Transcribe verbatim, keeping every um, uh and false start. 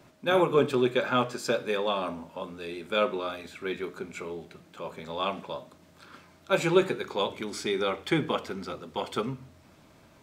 Now we're going to look at how to set the alarm on the Verbalize radio controlled talking alarm clock. As you look at the clock, you'll see there are two buttons at the bottom